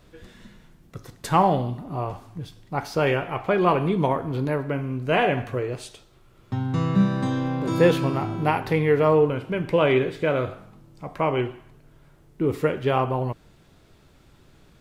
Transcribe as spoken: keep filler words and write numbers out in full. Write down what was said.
But the tone, uh, just like I say, I, I played a lot of New Martins and never been that impressed. But this one, I'm nineteen years old and it's been played. It's got a, I'll probably do a fret job on it.